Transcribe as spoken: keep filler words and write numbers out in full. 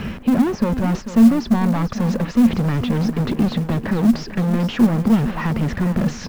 He also thrust several small boxes of safety matches into each of their coats and made sure Bluff had his compass.